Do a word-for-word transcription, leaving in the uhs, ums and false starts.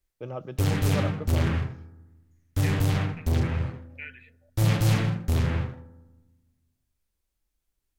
Bin halt mit dem Motorrad abgefahren.